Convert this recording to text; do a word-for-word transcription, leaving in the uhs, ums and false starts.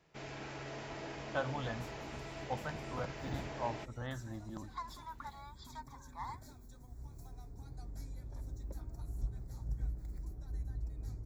"Turbulence" opened to a series of rave reviews.